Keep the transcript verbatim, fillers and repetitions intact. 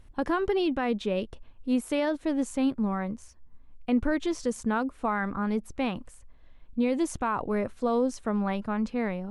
Accompanied by Jake, he sailed for the Saint Lawrence and purchased a snug farm on its banks, near the spot where it flows from Lake Ontario.